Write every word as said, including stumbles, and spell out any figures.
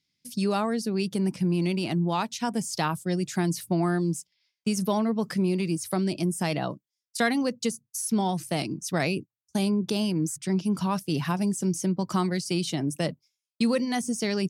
few hours a week in the community and watch how the staff really transforms these vulnerable communities from the inside out, starting with just small things, right? Playing games, drinking coffee, having some simple conversations that you wouldn't necessarily